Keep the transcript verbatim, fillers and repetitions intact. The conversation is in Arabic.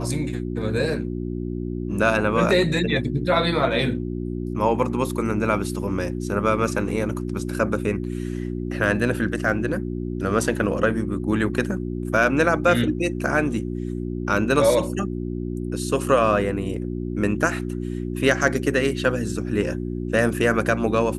عظيم جمدان. لا انا انت ايه بقى الدنيا، انت كنت بتلعب ايه مع العيله؟ ما هو برضه بص كنا بنلعب استغماية، بس انا بقى مثلا ايه، انا كنت بستخبى فين. احنا عندنا في البيت عندنا لما مثلا كانوا قرايبي بيجولي وكده، فبنلعب بقى في امم. البيت عندي. عندنا اه. السفرة. السفرة يعني من تحت فيها حاجة كده ايه شبه الزحليقة، فاهم، فيها مكان مجوف